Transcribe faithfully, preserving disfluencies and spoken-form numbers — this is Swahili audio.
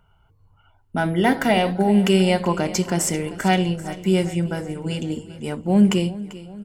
Mamlaka ya bunge yako katika serikali na pia vyumba viwili vya bunge